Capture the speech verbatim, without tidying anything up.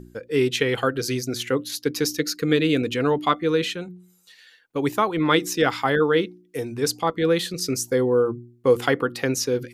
the A H A Heart Disease and Stroke Statistics Committee in the general population. But we thought we might see a higher rate in this population since they were both hypertensive